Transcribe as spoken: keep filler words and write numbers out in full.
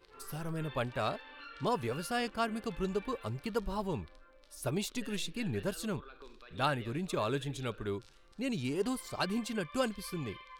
విస్తారమైన పంట మా వ్యవసాయ కార్మిక బృందపు అంకితభావం, సమిష్టి కృషికి నిదర్శనం. దాని గురించి ఆలోచించినప్పుడు నేను ఏదో సాధించినట్టు అనిపిస్తుంది.